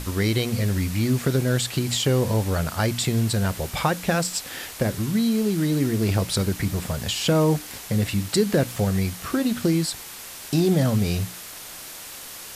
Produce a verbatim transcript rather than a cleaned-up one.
rating and review for the Nurse Keith Show over on iTunes and Apple Podcasts. That really, really, really helps other people find the show. And if you did that for me, pretty please email me